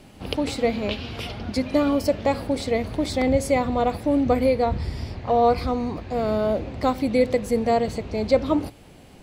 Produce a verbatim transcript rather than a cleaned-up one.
खुश रहें, जितना हो सकता है खुश रहें। खुश रहने से हमारा खून बढ़ेगा और हम काफ़ी देर तक ज़िंदा रह सकते हैं। जब हम